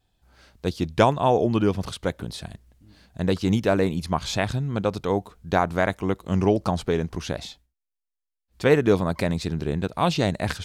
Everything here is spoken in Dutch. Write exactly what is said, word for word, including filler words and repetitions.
dat je dan al onderdeel van het gesprek kunt zijn. En dat je niet alleen iets mag zeggen, maar dat het ook daadwerkelijk een rol kan spelen in het proces. Het tweede deel van de erkenning zit erin dat als jij een echt